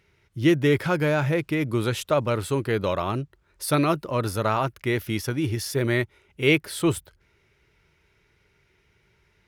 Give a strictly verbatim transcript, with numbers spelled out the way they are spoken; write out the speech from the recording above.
یہ دیکھا گیا ہے کہ گذشتہ برسوں کے دوران صنعت اور زراعت کے فیصدی حصے میں ایک سست